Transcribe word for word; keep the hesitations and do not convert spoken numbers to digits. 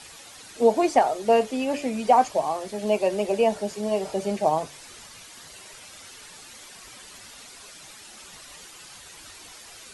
我会想的第一个是瑜伽床，就是那个那个练核心的那个核心床。